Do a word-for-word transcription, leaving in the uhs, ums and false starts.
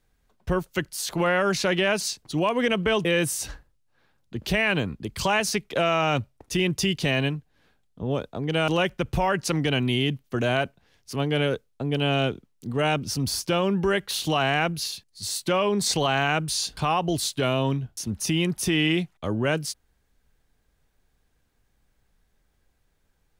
perfect squares, I guess. So what we're gonna build is the cannon, the classic uh, T N T cannon. What I'm gonna select the parts I'm gonna need for that. So I'm gonna I'm gonna grab some stone brick slabs, stone slabs, cobblestone, some T N T, a red.